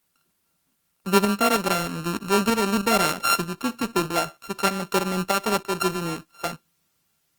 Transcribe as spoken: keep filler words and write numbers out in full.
Diventare grandi vuol dire liberarsi di tutti quei blocchi che hanno tormentato la tua giovinezza.